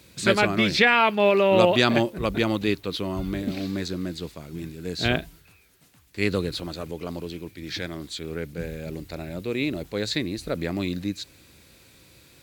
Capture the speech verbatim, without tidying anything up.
insomma, insomma diciamolo, lo abbiamo, lo abbiamo detto insomma un, me, un mese e mezzo fa, quindi adesso eh. credo che insomma salvo clamorosi colpi di scena non si dovrebbe allontanare da Torino. E poi a sinistra abbiamo Ildiz